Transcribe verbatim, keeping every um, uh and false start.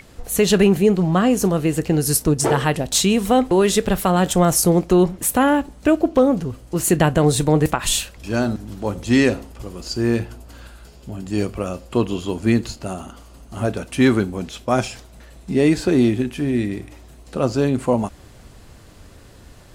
Seja bem-vindo mais uma vez aqui nos estúdios da Rádio Ativa. Hoje para falar de um assunto que está preocupando os cidadãos de Bom Despacho. Jane, bom dia para você, bom dia para todos os ouvintes da Rádio Ativa em Bom Despacho. E é isso aí, a gente trazer informação.